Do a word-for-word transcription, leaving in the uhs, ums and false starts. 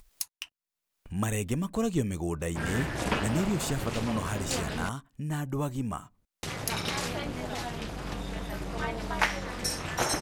Marenge makoragio mĩgũnda-inĩ na nĩ irio cia bata mũno harĩ ciana na andũ agima.